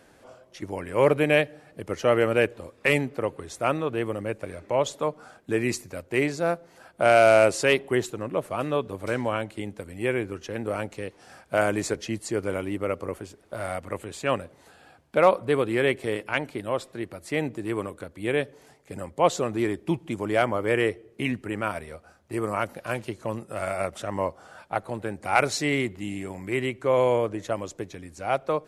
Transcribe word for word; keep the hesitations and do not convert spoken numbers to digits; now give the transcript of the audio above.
Ci vuole ordine e perciò abbiamo detto entro quest'anno devono mettere a posto le liste d'attesa. Uh, se questo non lo fanno dovremmo anche intervenire riducendo anche uh, l'esercizio della libera profes- uh, professione. Però devo dire che anche i nostri pazienti devono capire che non possono dire tutti vogliamo avere il primario, devono anche con, uh, diciamo, accontentarsi di un medico diciamo, specializzato